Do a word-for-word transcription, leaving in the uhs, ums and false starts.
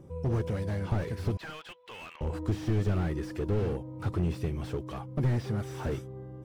覚えてはいないので、はい、そちらをちょっとあの復習じゃないですけど確認してみましょうか。お願いします。はい。